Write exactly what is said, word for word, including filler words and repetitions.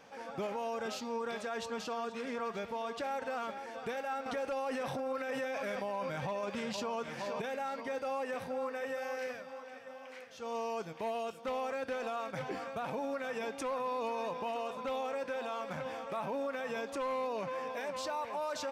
دوباره شور جشن و شادی رو به پا کردم. دلم گدای خونه امام هادی شد، دلم گدای خونه شد. بازدار دلم بهونه تو، بازدار دلم بهونه تو. امشب عاشق